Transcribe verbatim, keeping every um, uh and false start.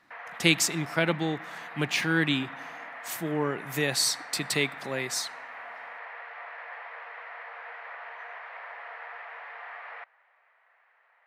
It takes incredible maturity for this to take place.